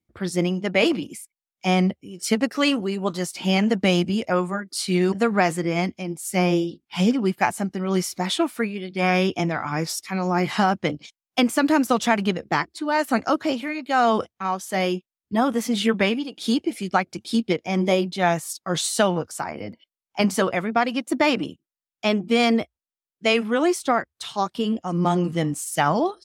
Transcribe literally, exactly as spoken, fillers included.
presenting the babies. And typically we will just hand the baby over to the resident and say, hey, we've got something really special for you today. And their eyes kind of light up. And, and sometimes they'll try to give it back to us. Like, okay, here you go. I'll say, no, this is your baby to keep if you'd like to keep it. And they just are so excited. And so everybody gets a baby. And then they really start talking among themselves